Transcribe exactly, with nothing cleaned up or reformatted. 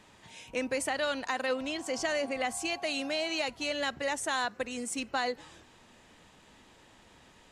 Empezaron a reunirse ya desde las siete y media aquí en la plaza principal.